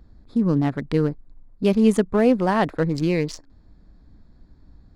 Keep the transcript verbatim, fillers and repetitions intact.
He will never do it, yet he is a brave lad for his years."